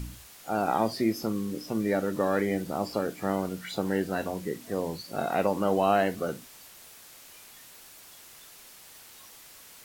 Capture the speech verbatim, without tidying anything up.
uh, I'll see some some of the other Guardians. I'll start throwing, and for some reason I don't get kills. I, I don't know why, but